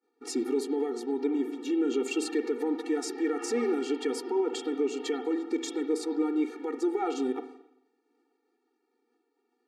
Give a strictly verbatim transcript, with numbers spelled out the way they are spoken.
W rozmowach z młodymi widzimy, że wszystkie te wątki aspiracyjne życia społecznego, życia politycznego są dla nich bardzo ważne.